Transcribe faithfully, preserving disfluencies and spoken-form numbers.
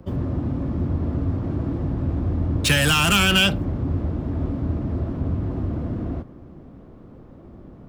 C'è la rana.